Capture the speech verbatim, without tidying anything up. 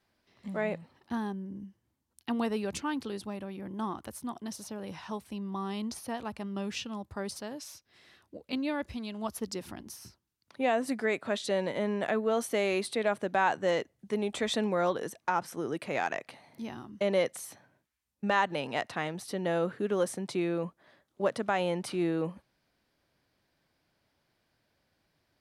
Right. Um, and whether you're trying to lose weight or you're not, that's not necessarily a healthy mindset, like emotional process. In your opinion, what's the difference? Yeah, that's a great question. And I will say straight off the bat that the nutrition world is absolutely chaotic. Yeah. And it's maddening at times to know who to listen to, what to buy into.